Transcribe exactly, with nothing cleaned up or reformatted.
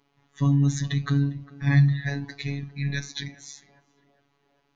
pharmaceutical and healthcare industries.